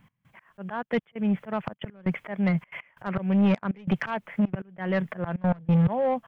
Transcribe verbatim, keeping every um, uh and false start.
Odată ce Ministerul Afacerilor Externe al României am ridicat nivelul de alertă la nouă din nou,